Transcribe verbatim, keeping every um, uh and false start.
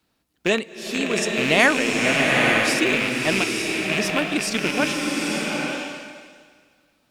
But then he was narrating everything we were seeing, and my this might be a stupid question.